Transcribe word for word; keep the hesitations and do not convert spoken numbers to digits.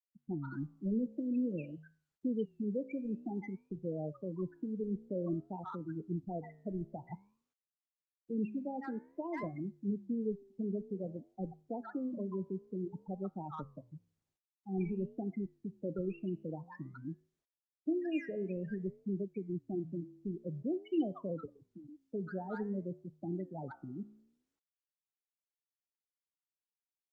time in the same year, he was convicted and sentenced to jail for receiving stolen property in petty theft. In two thousand seven, McKee was convicted of obstructing or resisting a public officer, and he was sentenced to probation for that time. Two years later, he was convicted and sentenced to additional probation for driving with a suspended license.